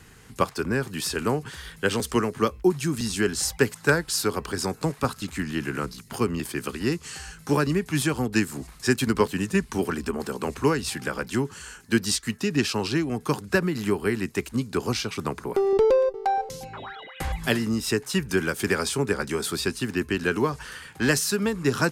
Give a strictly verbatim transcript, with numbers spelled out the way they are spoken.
Partenaire du Salon, l'agence Pôle emploi audiovisuel spectacle sera présente en particulier le lundi premier février pour animer plusieurs rendez-vous. C'est une opportunité pour les demandeurs d'emploi issus de la radio de discuter, d'échanger ou encore d'améliorer les techniques de recherche d'emploi. À l'initiative de la Fédération des radios associatives des Pays de la Loire, la semaine des radios